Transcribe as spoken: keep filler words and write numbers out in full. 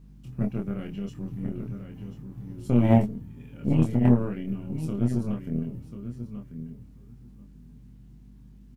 printer that I just reviewed. That I just reviewed. So most of you already know. So this is nothing new. So this is nothing new.